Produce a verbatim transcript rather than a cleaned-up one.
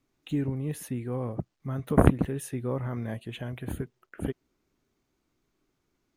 گرونی سیگار، من تا فیلتر سیگار هم نکشم که فکر, فکر